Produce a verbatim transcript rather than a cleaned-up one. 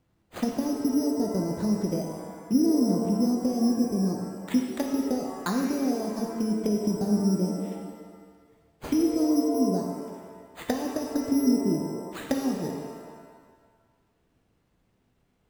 高井重岡とのトークで未来の起業家へ向けてのきっかけとアイデアを発信していく番組です。シーズンスリーはスタートアップコミュニティスターズ。